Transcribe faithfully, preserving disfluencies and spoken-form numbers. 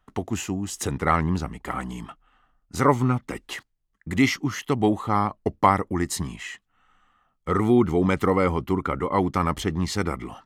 pokusů s centrálním zamykáním. Zrovna teď, když už to bouchá o pár ulic níž. Rvu dvoumetrového Turka do auta na přední sedadlo.